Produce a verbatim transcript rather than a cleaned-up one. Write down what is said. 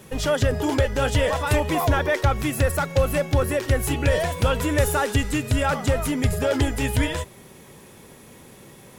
Changer tout mes dangers. Copie sniper cap visé, ça cause posé bien ciblé. Dans le dîner ça dit Didi à J T Mix deux mille dix-huit.